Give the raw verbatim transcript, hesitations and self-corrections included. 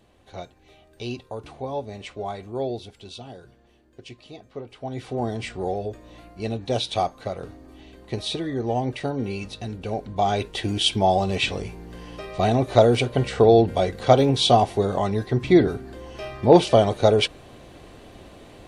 cut eight or twelve inch wide rolls if desired, but you can't put a twenty-four inch roll in a desktop cutter. Consider your long-term needs and don't buy too small initially. Vinyl cutters are controlled by cutting software on your computer. Most vinyl cutters